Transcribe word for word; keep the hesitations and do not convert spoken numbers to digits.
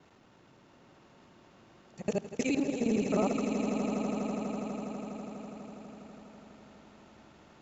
Ты